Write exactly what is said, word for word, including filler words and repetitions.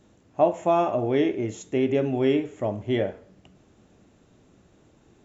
how far away is Stadium Way from here